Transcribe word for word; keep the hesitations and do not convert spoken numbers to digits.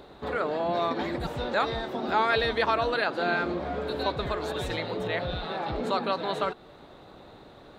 Prøve å... Ja. ja, eller vi har allerede fått en forhåndsbestilling på tre. Så akkurat nå så har